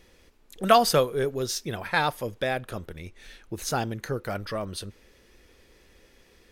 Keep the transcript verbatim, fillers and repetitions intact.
And also, it was, you know, half of Bad Company with Simon Kirke on drums. And